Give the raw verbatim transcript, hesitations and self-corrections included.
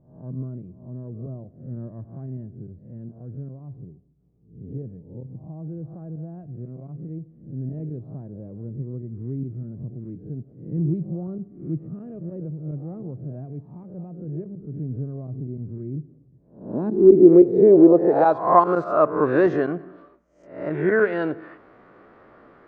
our money, on our wealth, and our, our finances, and our generosity, giving. Well, the positive side of that, generosity, and the negative side of that. We're going to take a look at greed here in a couple of weeks. And in week one, we kind of laid the, the groundwork for that. We talked about the difference between generosity and greed. Last week in week two, we looked at God's promise of provision. And here in